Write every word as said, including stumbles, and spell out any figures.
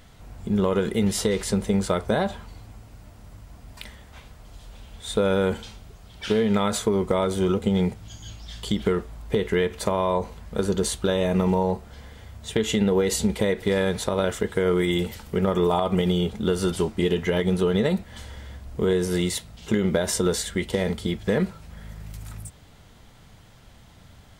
in a lot of insects and things like that. So very nice for the guys who are looking to keep a pet reptile as a display animal, especially in the Western Cape here in South Africa. We, we're not allowed many lizards or bearded dragons or anything, whereas these plume basilisks we can keep them.